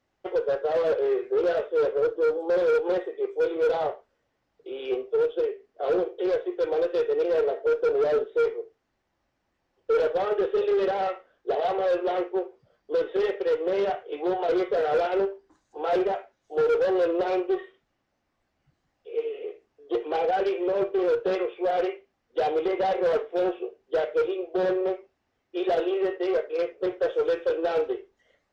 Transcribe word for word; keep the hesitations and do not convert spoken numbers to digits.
Pues trataba eh, de ella hace alrededor de un mes, dos meses que fue liberada, y entonces aún ella sí permanece detenida en la cuarta unidad del Cerro. Pero acaban de ser liberadas la dama de blanco, Mercedes Fresneda y Goma Mayesa Galano, Mayra Moredón Hernández, eh, Magali Norte Otero Suárez, Yamile Garro Alfonso, Jacqueline Borne y la líder de ella, que es Berta Soler Fernández.